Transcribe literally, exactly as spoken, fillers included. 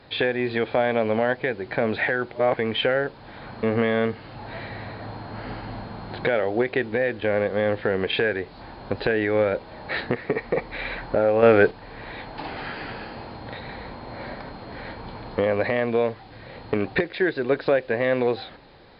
machetes you'll find on the market that comes hair popping sharp. Oh, man, it's got a wicked edge on it, man, for a machete. I'll tell you what. I love it. And the handle, in pictures it looks like the handle's